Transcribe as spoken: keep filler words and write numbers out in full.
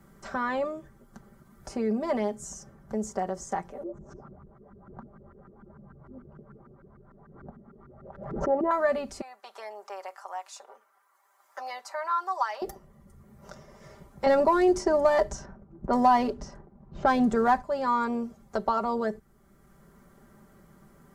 time to minutes instead of seconds. So I'm now ready to begin data collection. I'm going to turn on the light, and I'm going to let the light shine directly on the bottle with